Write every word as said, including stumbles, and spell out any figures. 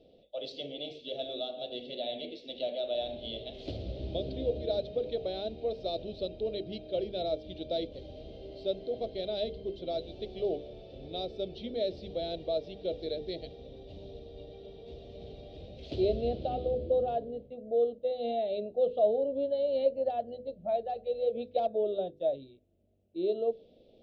और इसके मीनिंग्स जो है लुगात में देखे जाएंगे किसने क्या क्या बयान किए हैं। मंत्री ओपी राजभर के बयान पर साधु संतों ने भी कड़ी नाराजगी जताई है। संतों का कहना है कि कुछ राजनीतिक लोग नासमझी में ऐसी बयानबाजी करते रहते हैं। ये नेता लोग तो राजनीतिक बोलते हैं, इनको शऊर भी नहीं है कि राजनीतिक फायदा के लिए भी क्या बोलना चाहिए। ये लोग